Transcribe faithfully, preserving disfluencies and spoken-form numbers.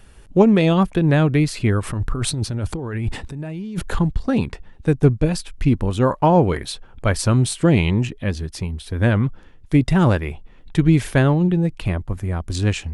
One may often nowadays hear from persons in authority the naive complaint that the best peoples are always, by some strange, as it seems to them, fatality, to be found in the camp of the opposition.